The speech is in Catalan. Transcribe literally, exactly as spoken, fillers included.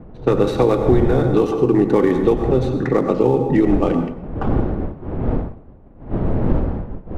S'ha de sala cuina, dos dormitoris dobles, rebedor i un bany.